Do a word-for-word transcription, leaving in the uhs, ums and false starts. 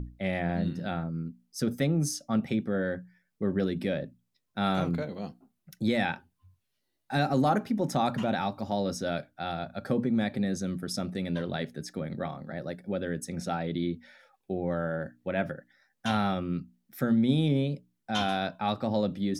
And mm. um, so things on paper were really good. Um, okay, wow. Yeah. A, a lot of people talk about alcohol as a, uh, a coping mechanism for something in their life that's going wrong, right? Like whether it's anxiety or whatever. Um, for me, uh, alcohol abuse